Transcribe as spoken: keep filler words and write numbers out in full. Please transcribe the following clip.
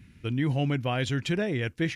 The new home advisor today at Fisher